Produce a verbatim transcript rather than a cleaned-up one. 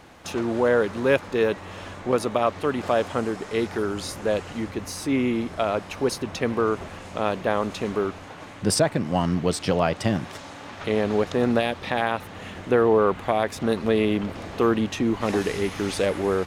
To where it lifted was about thirty-five hundred acres that you could see uh, twisted timber, uh, down timber. The second one was July tenth. And within that path, there were approximately thirty-two hundred acres that were